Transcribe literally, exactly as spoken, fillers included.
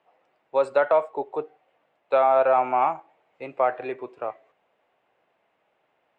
was that of Kukkutarama in Pataliputra.